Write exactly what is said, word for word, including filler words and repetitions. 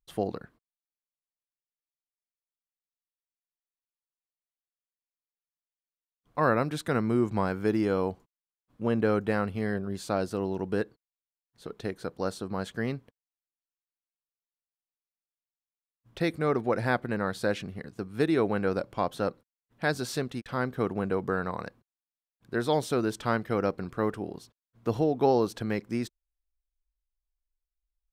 folder. Alright, I'm just going to move my video window down here and resize it a little bit so it takes up less of my screen. Take note of what happened in our session here. The video window that pops up has a SMPTE timecode window burn on it. There's also this timecode up in Pro Tools. The whole goal is to make these